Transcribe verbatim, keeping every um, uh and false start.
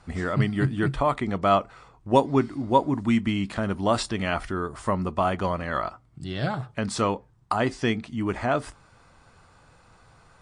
here. I mean, you're you're talking about what would what would we be kind of lusting after from the bygone era? Yeah. And so I think you would have